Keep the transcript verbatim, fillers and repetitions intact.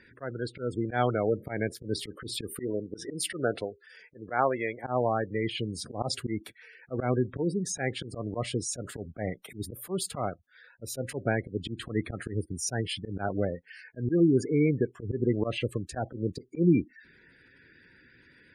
Prime Minister, as we now know, and Finance Minister Chrystia Freeland was instrumental in rallying allied nations last week around imposing sanctions on Russia's central bank. It was the first time a central bank of a G twenty country has been sanctioned in that way, and really was aimed at prohibiting Russia from tapping into any